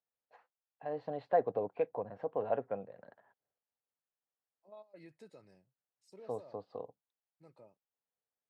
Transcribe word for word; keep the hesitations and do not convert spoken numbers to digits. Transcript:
最初にしたいこと、僕結構ね、外で歩くんだよね。ああ、言ってたね。それはさ、そうそうそう。なんか